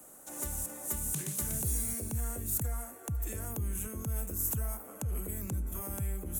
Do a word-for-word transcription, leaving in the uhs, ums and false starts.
Прекрати меня искать, я выжил этот страх, и на твоих устах